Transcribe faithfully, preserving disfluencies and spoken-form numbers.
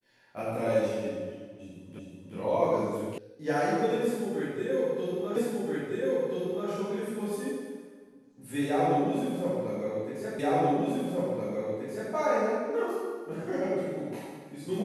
atrás de, de, de drogas, não sei o quê. E aí, quando ele se converteu, todo mundo, ele se converteu, todo mundo achou que ele fosse ver a luz e dizer, agora vou ter que ser, ver a luz e dizer, agora vou ter que ser pai, né? Não. Tipo, isso não